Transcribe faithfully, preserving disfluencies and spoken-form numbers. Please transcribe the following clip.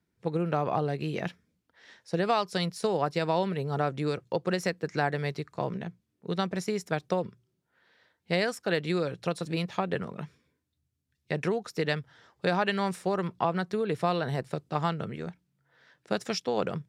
på grund av allergier. Så det var alltså inte så att jag var omringad av djur och på det sättet lärde mig tycka om det. Utan precis tvärtom. Jag älskade djur trots att vi inte hade några. Jag drogs till dem och jag hade någon form av naturlig fallenhet för att ta hand om djur. För att förstå dem.